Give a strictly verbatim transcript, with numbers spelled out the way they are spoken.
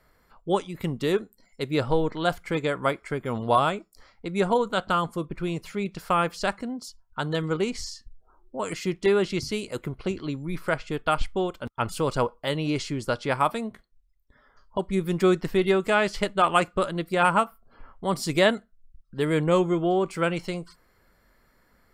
What you can do, if you hold left trigger, right trigger and Y, if you hold that down for between three to five seconds and then release, what it should do, as you see, it'll completely refresh your dashboard and, and sort out any issues that you're having. Hope you've enjoyed the video, guys. Hit that like button if you have. Once again, there are no rewards or anything.